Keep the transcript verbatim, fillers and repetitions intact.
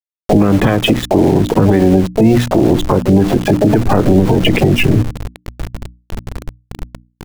Nontachie schools are rated as B schools by the Mississippi Department of Education.